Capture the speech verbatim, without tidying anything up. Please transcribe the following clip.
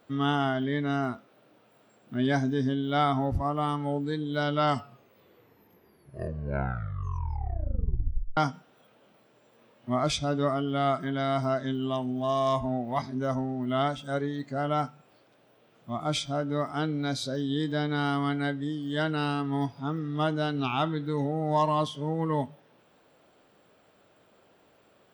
أعمالنا من يهده الله فلا مضل له وأشهد أن لا إله إلا الله وحده لا شريك له وأشهد أن سيدنا ونبينا محمدًا عبده ورسوله